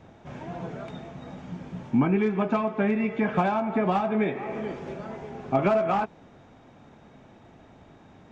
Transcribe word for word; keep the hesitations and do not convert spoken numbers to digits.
मजलिस बचाओ तहरीक के क़याम के बाद में अगर